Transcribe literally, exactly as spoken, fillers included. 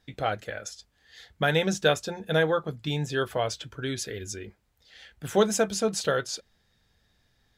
podcast. My name is Dustin, and I work with Dean Zierfoss to produce A to Z. Before this episode starts,